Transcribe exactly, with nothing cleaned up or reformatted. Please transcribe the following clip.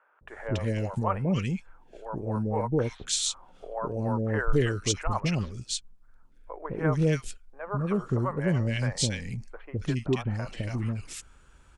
to have, to have more, more money, money, or, or more books, books or, or more pairs with pajamas. But we have, we have never heard of a man saying that he did not have enough.